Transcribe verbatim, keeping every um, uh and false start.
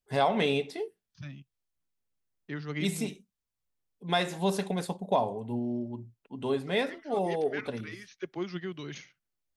Realmente? Sim. Eu joguei E muito. se... Mas você começou por qual? O do o dois mesmo Eu joguei ou o primeiro o três? três, depois joguei o dois.